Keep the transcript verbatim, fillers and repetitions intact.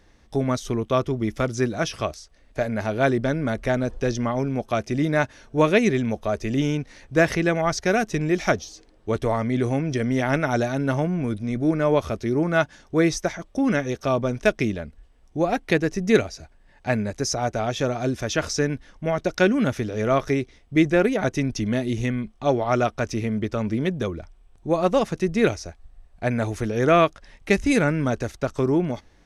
قوم السلطات بفرز الأشخاص، فإنها غالبا ما كانت تجمع المقاتلين وغير المقاتلين داخل معسكرات للحجز، وتعاملهم جميعا على أنهم مذنبون وخطيرون ويستحقون عقابا ثقيلا. وأكدت الدراسة أن تسعة عشر ألف شخص معتقلون في العراق بذريعة انتمائهم أو علاقتهم بتنظيم الدولة. وأضافت الدراسة أنه في العراق كثيرا ما تفتقر